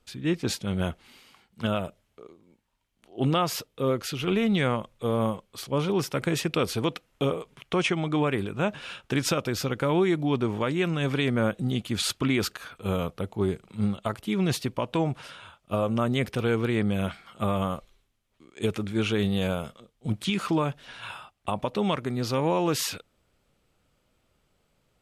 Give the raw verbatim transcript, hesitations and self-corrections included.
свидетельствами. У нас, к сожалению, сложилась такая ситуация. Вот то, о чем мы говорили, да, тридцатые, сороковые годы, в военное время некий всплеск такой активности, потом на некоторое время это движение утихло, а потом организовалось